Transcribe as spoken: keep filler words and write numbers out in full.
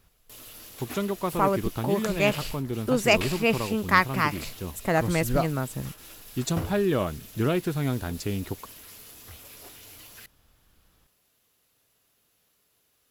국정교과서를 비롯한 일련의 사건들은 사실 여기서부터라고 보는 사람들이 있죠. 이천팔 년 뉴라이트 성향 단체인 교과